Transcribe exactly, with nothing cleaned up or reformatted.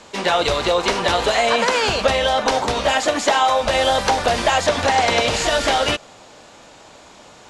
今朝有酒今朝醉，为了不哭大声笑，为了不烦大声呸，小小的。